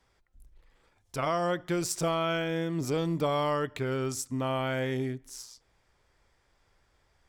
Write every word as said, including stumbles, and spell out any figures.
Darkest times and darkest nights.